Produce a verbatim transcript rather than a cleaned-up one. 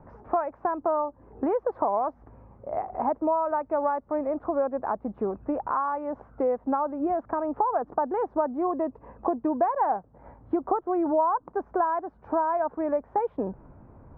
For example, Lise's horse had more like a right brain introverted attitude. The eye is stiff, now the ear is coming forwards. But Liz, what you did could do better. You could reward the slightest try of relaxation.